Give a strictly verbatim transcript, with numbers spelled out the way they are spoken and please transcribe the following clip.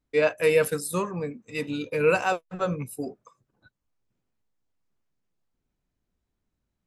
هي هي في الزور من ال- الرقبة من فوق.